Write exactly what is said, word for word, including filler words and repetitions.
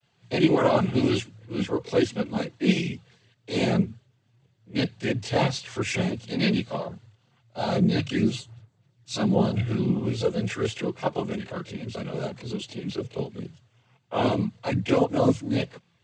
anyone on who his, whose replacement might be. And Nick did test for Shank in IndyCar. Uh, Nick is someone who is of interest to a couple of IndyCar teams. I know that because those teams have told me. Um, I don't know if Nick